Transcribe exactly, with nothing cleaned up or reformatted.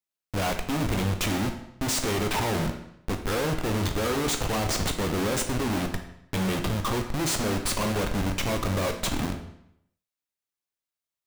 That evening, too, he stayed at home, preparing for his various classes for the rest of the week, and making copious notes on what he would talk about too.